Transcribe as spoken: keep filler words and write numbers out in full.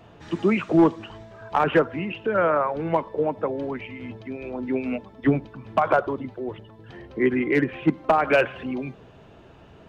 do esgoto. Haja vista uma conta hoje de um, de um, de um pagador de imposto. Ele, ele se paga assim um